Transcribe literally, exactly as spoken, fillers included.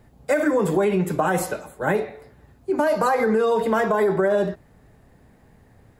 Everyone's waiting to buy stuff, right? You might buy your milk, you might buy your bread.